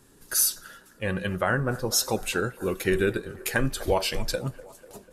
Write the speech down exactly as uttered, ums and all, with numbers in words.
an environmental sculpture located in Kent, Washington.